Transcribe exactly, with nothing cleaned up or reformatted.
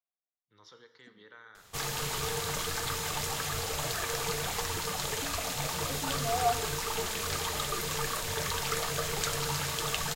No sabía que hubiera...